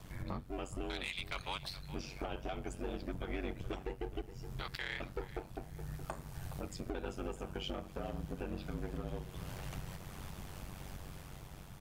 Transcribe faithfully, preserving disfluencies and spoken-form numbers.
Also, Angelika-Bot? Ich halte Tankesleer, ich gebe Baghetti gleich. Okay. Und super, dass wir das noch geschafft haben, hätte er nicht mehr geglaubt.